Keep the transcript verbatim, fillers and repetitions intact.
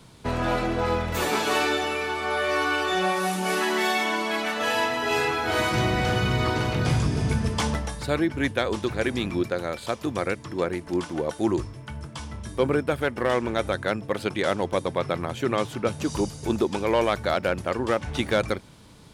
Sari berita untuk hari Minggu tanggal satu Maret dua ribu dua puluh. Pemerintah federal mengatakan persediaan obat-obatan nasional sudah cukup untuk mengelola keadaan darurat jika terjadi